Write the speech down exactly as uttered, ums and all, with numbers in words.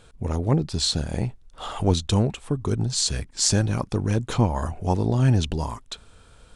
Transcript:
What I wanted to say was, don't, for goodness sake, send out the red car while the line is blocked.